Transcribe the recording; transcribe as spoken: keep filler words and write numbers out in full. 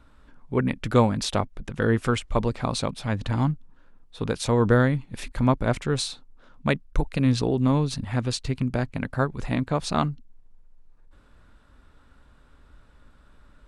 Wouldn't it to go and stop at the very first public house outside the town, so that Sowerberry, if he come up after us, might poke in his old nose and have us taken back in a cart with handcuffs on?